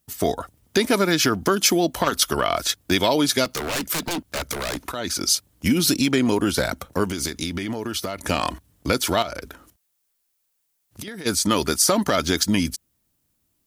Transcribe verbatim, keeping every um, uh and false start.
Four, think of it as your virtual parts garage. They've always got the right fitment at the right prices. Use the eBay Motors app or visit ebay motors dot com. Let's ride. Gearheads know that some projects need